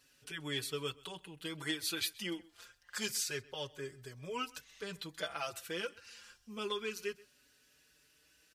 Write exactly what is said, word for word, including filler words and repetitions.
Trebuie să văd totul, trebuie să știu cât se poate de mult, pentru că altfel mă lovesc de